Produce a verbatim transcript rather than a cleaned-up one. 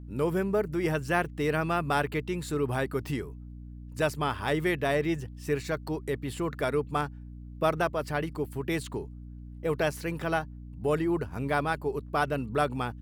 नोभेम्बर दुई हजार तेह्रमा मार्केटिङ सुरु भएको थियो, जसमा हाइवे डायरिज शीर्षकको एपिसोडका रूपमा पर्दा पछाडिको फुटेजको एउटा शृङ्खला बलिउड हङ्गामाको उत्पादन ब्लगमा